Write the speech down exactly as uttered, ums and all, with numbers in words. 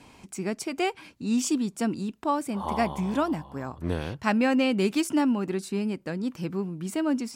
가 최대 이십이 점 이 퍼센트가 아, 늘어났고요. 네. 반면에 내기순환 모드로 주행했더니 대부분 미세먼지